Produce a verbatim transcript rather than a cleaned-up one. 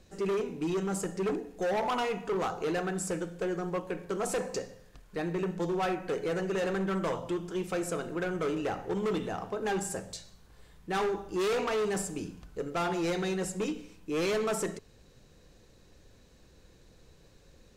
B എന്ന സെറ്റിലും common ആയിട്ടുള്ള elements എടുത്തെഴുതുമ്പോൾ കിട്ടുന്ന സെറ്റ് രണ്ടിലും പൊതുവായിട്ട് ഏതെങ്കിലും എലമെന്റ് ഉണ്ടോ? ടു ത്രീ ഫൈവ് സെവൻ ഇവിടെ ഉണ്ടോ? ഇല്ല, ഒന്നുമില്ല. അപ്പോൾ null set. Now A minus B. എന്താണ് എ മൈനസ് ബി? എ എന്ന സെറ്റ്